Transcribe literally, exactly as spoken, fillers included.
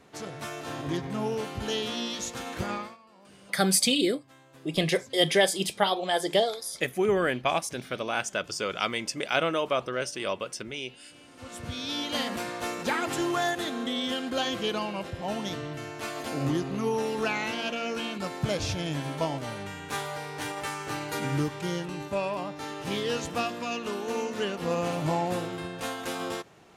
With no place to call. Comes to you. We can dr- address each problem as it goes. If we were in Boston for the last episode, I mean, to me, I don't know about the rest of y'all, but to me, down to an Indian blanket on a pony, with no rider in the flesh and bone, looking for his Buffalo River home.